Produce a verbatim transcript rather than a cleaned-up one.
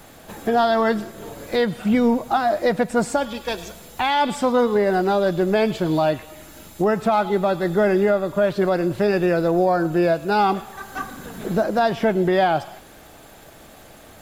In other words, if, you, uh, if it's a subject that's absolutely in another dimension, like we're talking about the good and you have a question about infinity or the war in Vietnam, th that shouldn't be asked.